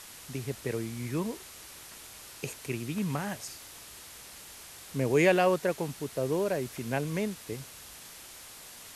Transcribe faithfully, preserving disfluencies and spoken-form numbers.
Dije, pero yo escribí más. Me voy a la otra computadora y finalmente